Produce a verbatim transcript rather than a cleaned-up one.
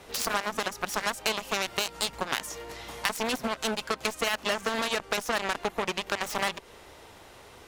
humanos de las personas L G B T I Q más. Asimismo, indicó que este atlas da un mayor peso al marco jurídico nacional